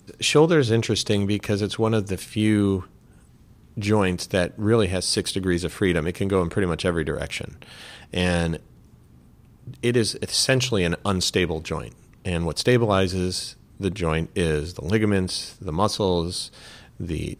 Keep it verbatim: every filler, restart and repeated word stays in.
Shoulder is interesting because it's one of the few joints that really has six degrees of freedom. It can go in pretty much every direction. And it is essentially an unstable joint. And what stabilizes the joint is the ligaments, the muscles, the